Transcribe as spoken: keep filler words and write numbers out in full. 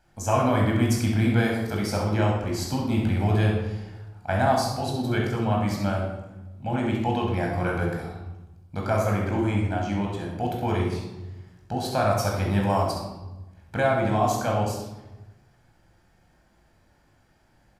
Zaujímavý biblický príbeh, ktorý sa udial pri studni, pri vode, aj nás pozbudzuje k tomu, aby sme mohli byť podobní ako Rebeka. Dokázali druhých na živote podporiť, postarať sa, keď nevládzu, prejaviť láskavosť